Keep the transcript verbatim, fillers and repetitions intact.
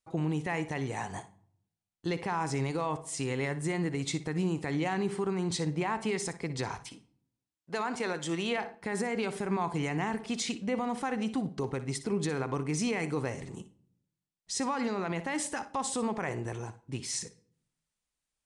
comunità italiana. Le case, i negozi e le aziende dei cittadini italiani furono incendiati e saccheggiati. Davanti alla giuria, Caserio affermò che gli anarchici devono fare di tutto per distruggere la borghesia e i governi. «Se vogliono la mia testa, possono prenderla», disse.